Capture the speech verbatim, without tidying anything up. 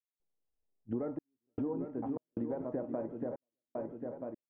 Durante le stagioni, stagioni diverse apparizioni